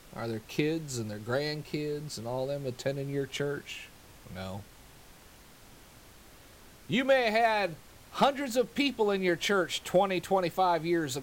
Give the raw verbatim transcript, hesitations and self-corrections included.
Are their kids and their grandkids and all them attending your church? No. You may have had hundreds of people in your church twenty, twenty-five years ago.